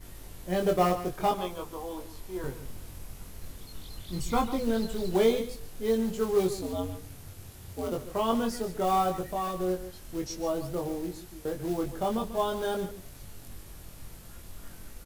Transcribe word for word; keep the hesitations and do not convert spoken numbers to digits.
and about the coming of the Holy Spirit, instructing them to wait in Jerusalem for the promise of God the Father, which was the Holy Spirit, who would come upon them